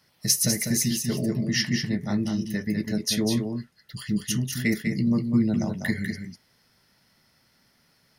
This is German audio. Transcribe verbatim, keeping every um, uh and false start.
Es zeigte sich der oben beschriebene Wandel der Vegetation durch Hinzutreten immergrüner Laub gehüllt.